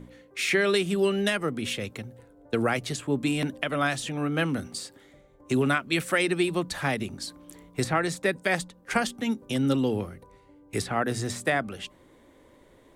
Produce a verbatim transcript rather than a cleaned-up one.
Surely he will never be shaken. The righteous will be in everlasting remembrance. He will not be afraid of evil tidings. His heart is steadfast, trusting in the Lord. His heart is established.